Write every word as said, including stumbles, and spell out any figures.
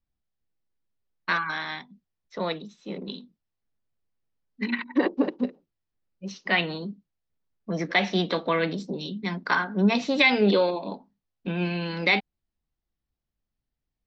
ああ、そうですよね。確かに難しいところですね。なんか、みなし残業、うーん、だ